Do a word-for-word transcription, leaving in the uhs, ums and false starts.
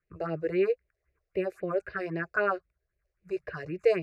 बाब रे, तें फळ खायनाका. विखारी तें.